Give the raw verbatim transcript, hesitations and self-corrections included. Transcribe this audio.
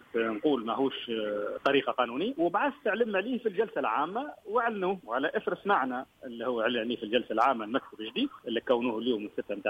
نقول ماهوش طريقة قانونية، وبعث علمنا ليه في الجلسة العامة وعلنوه، وعلى إثر سمعنا اللي هو علني في الجلسة العامة المكتب الجديد اللي كونوه اليوم الستة متاع